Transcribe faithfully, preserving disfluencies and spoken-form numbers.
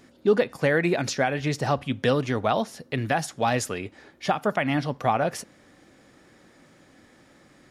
You'll get clarity on strategies to help you build your wealth, invest wisely, shop for financial products,